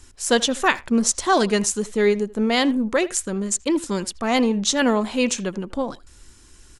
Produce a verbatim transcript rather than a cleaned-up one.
Such a fact must tell against the theory that the man who breaks them is influenced by any general hatred of Napoleon.